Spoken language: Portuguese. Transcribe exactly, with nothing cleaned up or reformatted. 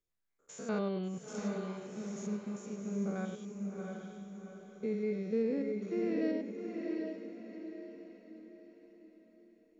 São